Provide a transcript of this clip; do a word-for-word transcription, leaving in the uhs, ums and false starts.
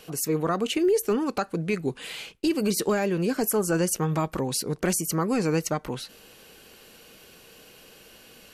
до своего рабочего места, ну, вот так вот бегу. И вы говорите: ой, Алёна, я хотела задать вам вопрос. Вот, простите, могу я задать вопрос?